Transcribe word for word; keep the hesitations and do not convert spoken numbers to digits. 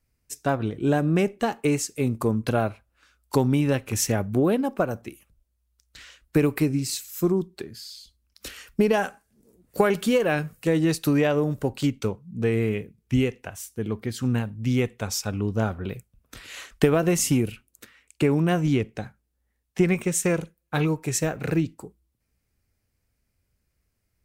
estable. La meta es encontrar comida que sea buena para ti, pero que disfrutes. Mira, cualquiera que haya estudiado un poquito de dietas, de lo que es una dieta saludable, te va a decir que una dieta tiene que ser algo que sea rico.